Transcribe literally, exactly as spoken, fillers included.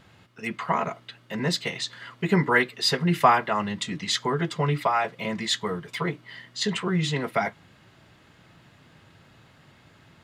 the product. In this case, we can break seventy-five down into the square root of twenty-five and the square root of three, since we're using a factor